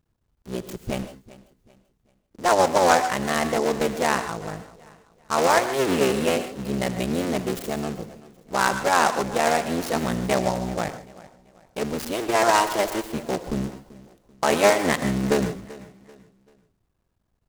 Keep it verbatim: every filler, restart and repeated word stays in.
yɛtipɛn. Da wɔbɔwar anaa da wɔbɛgya awar. Awar ne wieyɛ gyina benyin na besia no do wɔ abere a obiara nhyɛ wɔn dɛ wɔn war. Ebusua biara ahyɛ fi okun, ɔyer na mbam.